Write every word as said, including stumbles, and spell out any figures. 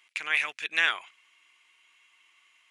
Can I help it now?